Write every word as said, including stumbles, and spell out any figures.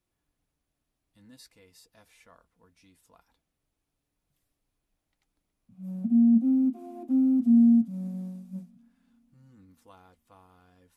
in this case F sharp or G flat. Mm, flat five,